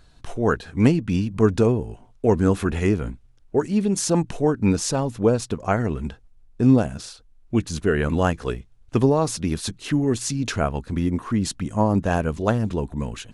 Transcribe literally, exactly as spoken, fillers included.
Port may be Bordeaux or Milford Haven, or even some port in the southwest of Ireland, unless, which is very unlikely, the velocity of secure sea travel can be increased beyond that of land locomotion.